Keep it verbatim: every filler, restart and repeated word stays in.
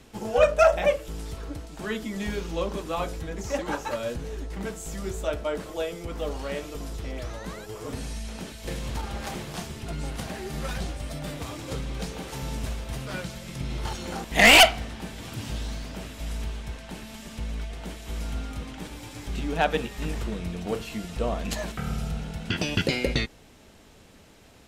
What the heck? Breaking news, local dog commits suicide. Commits suicide by playing with a random can. Huh? Do you have an inkling of what you've done?